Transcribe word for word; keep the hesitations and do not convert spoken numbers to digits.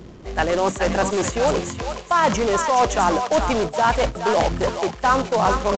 dalle nostre trasmissioni, pagine social ottimizzate, blog e tanto altro